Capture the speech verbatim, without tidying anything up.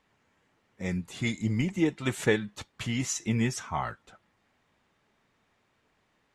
And he immediately felt peace in his heart.